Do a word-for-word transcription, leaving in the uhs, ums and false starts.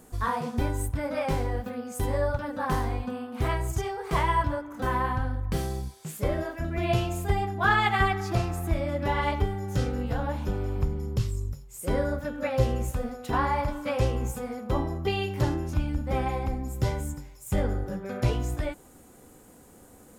I miss that every silver lining has to have a cloud. Silver bracelet, why not chase it right into your hands? Silver bracelet, try to face it, won't become two bands. This silver bracelet.